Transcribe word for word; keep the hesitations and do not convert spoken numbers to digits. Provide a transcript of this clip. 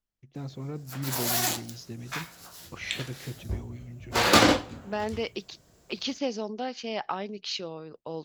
Daha sonra bir bölüm bile izlemedim. Aşırı kötü bir oyuncu. Ben de iki, iki sezonda şey aynı kişi ol, ol,